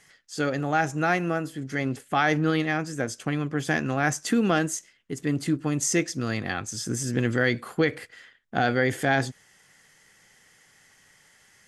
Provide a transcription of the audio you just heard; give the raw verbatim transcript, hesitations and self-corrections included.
So in the last nine months, we've drained five million ounces. That's twenty-one percent. In the last two months, it's been two point six million ounces. So this has been a very quick, uh, very fast